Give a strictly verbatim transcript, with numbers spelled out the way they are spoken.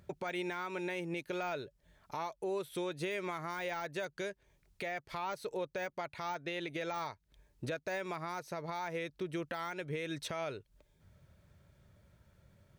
परिणाम नहि निकलल आ ओ सोझे महायाजक कैफास ओतय पठा देल गेलाह, जतय महासभा हेतु जुटान भेल छल।